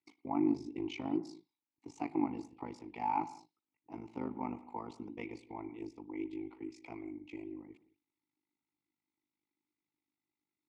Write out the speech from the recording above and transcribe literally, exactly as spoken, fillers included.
One is insurance, the second one is the price of gas, and the third one, of course, and the biggest one, is the wage increase coming January.